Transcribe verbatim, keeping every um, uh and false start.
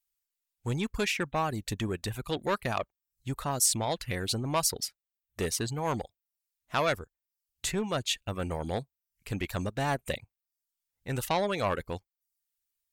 When you push your body to do a difficult workout, you cause small tears in the muscles. This is normal. However, too much of a normal can become a bad thing. In the following article,